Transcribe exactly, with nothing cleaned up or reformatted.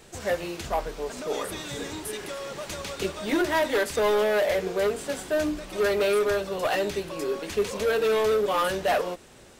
heavy tropical storms. If you have your solar and wind system, your neighbors will envy you because you're the only one that will